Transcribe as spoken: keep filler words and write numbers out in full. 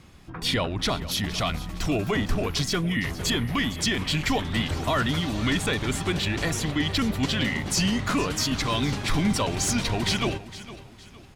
挑战雪山，拓未拓之疆域，见未见之壮丽。二零一五梅赛德斯奔驰 S U V 征服之旅即刻启程，重走丝绸之路。